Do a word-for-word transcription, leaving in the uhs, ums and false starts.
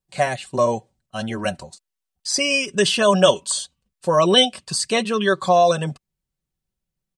cash flow on your rentals. See the show notes for a link to schedule your call and improve.